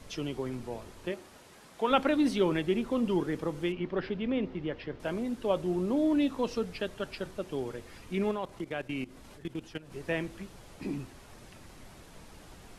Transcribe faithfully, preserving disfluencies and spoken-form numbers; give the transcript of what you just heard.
azioni coinvolte, con la previsione di ricondurre i, i procedimenti di accertamento ad un unico soggetto accertatore, in un'ottica di riduzione dei tempi,